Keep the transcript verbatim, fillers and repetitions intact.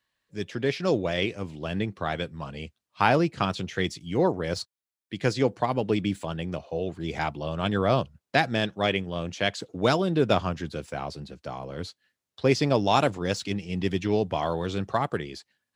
The traditional way of lending private money highly concentrates your risk because you'll probably be funding the whole rehab loan on your own. That meant writing loan checks well into the hundreds of thousands of dollars, placing a lot of risk in individual borrowers and properties.